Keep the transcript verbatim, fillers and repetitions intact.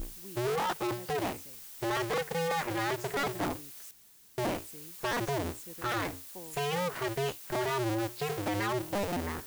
week in pregnancy. After seven weeks, pregnancy is considered full.